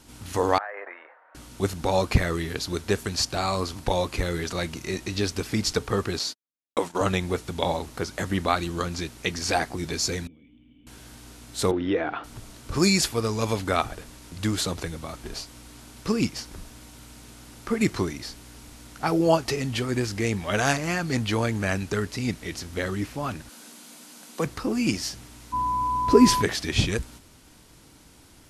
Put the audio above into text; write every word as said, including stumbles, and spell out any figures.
variety with ball carriers, with different styles of ball carriers. Like, it, it just defeats the purpose of running with the ball, because everybody runs it exactly the same way. So yeah, please, for the love of God, do something about this. Please. Pretty please. I want to enjoy this game more, and I am enjoying Madden thirteen. It's very fun. But please, please fix this shit.